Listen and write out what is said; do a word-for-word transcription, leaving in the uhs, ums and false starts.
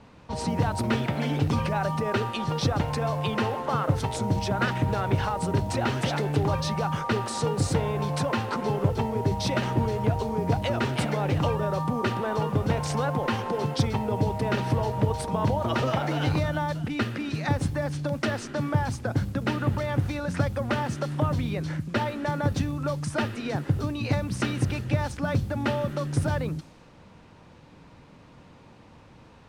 See that's me, meイカれてる言っちゃっていいのまだ普通じゃない波外れて人とは違う独創性にと雲の上でチェ上には上が L つまり俺らブループレン on the next level 凡人の持てるフロー持つ守る エヌアイピーピーエス that's don't test the master the Buddha brand feel is like a Rastafarian 第ななじゅうろくサティアンウニ エムシー get gas like the モード腐りん